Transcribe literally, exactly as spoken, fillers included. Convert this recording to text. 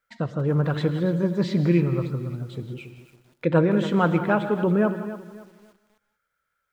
Αυτά τα δύο μεταξύ τους δεν, δεν, δεν συγκρίνονται αυτά τα μεταξύ τους. Και τα δύο είναι σημαντικά στον τομέα